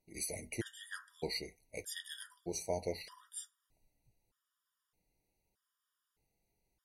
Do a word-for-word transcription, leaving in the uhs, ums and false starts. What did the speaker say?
ist ein kindlicher Bursche, erzählte der Großvater stolz.